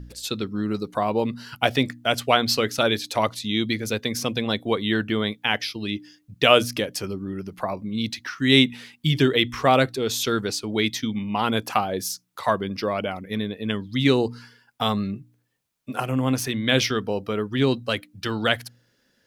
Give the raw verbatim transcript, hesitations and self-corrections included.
to the root of the problem. I think that's why I'm so excited to talk to you, because I think something like what you're doing actually does get to the root of the problem. You need to create either a product or a service, a way to monetize carbon drawdown in an, in a real, um, I don't want to say measurable, but a real like direct